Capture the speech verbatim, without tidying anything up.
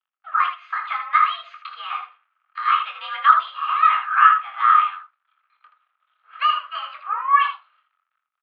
Like such a nice kid. I didn't even know he had a crocodile. This is great.